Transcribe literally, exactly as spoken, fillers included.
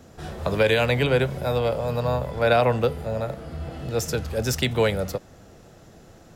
അത് വരികയാണെങ്കിൽ വരും, അത് എന്താണ് വരാറുണ്ട്. അങ്ങനെ just I just keep going, that's all.